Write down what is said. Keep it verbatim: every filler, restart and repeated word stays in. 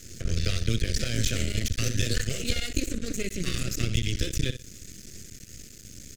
Da, du-te, stai așa. E chestia boxeții. Abilitățile